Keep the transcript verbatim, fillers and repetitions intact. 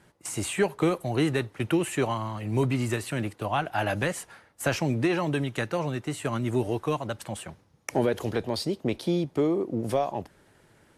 c'est sûr qu'on risque d'être plutôt sur un, une mobilisation électorale à la baisse, sachant que déjà en deux mille quatorze, on était sur un niveau record d'abstention. On va être complètement cynique, mais qui peut ou va en